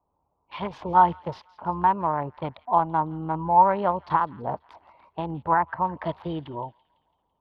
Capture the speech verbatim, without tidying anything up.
His life is commemorated on a memorial tablet in Brecon Cathedral.